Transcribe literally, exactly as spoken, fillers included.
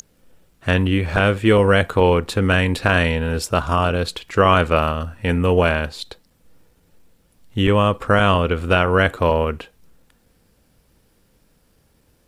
and you have your record to maintain as the hardest driver in the West. You are proud of that record.